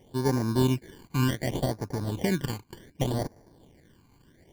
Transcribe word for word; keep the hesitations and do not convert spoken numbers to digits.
Reciben en Bill una casa que tiene el centro, de la